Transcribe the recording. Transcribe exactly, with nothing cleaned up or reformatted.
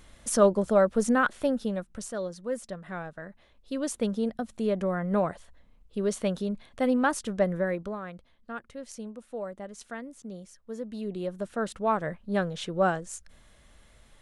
So Oglethorpe was not thinking of Priscilla's wisdom, however. He was thinking of Theodora North. He was thinking that he must have been very blind not to have seen before that his friend's niece was a beauty of the first water, young as she was.